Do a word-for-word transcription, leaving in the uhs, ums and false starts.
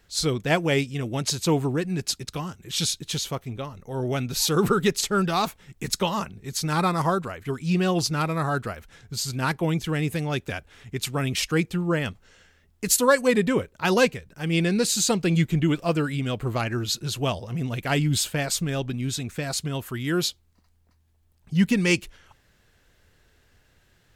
So that way, you know, once it's overwritten, it's it's gone. It's just it's just fucking gone. Or when the server gets turned off, it's gone. It's not on a hard drive. Your email is not on a hard drive. This is not going through anything like that. It's running straight through RAM. It's the right way to do it. I like it. I mean, and this is something you can do with other email providers as well. I mean, like I use Fastmail, been using Fastmail for years. You can make